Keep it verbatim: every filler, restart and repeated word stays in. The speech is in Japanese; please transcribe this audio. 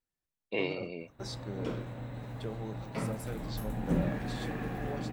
えどんなえ。正しく情報が拡散されてしまったら、一瞬で壊し